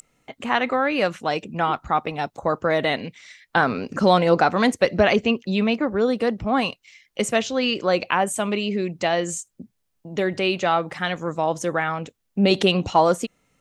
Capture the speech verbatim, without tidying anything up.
category of like not propping up corporate and um, colonial governments. But but I think you make a really good point, especially like as somebody who does their day job kind of revolves around making policy